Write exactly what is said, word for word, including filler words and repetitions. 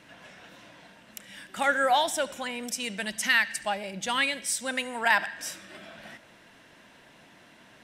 Carter also claimed he had been attacked by a giant swimming rabbit.